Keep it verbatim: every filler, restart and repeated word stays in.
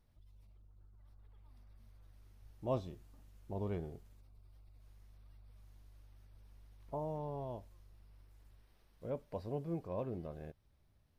マジマドレーヌ。ああ、やっぱその文化あるんだね。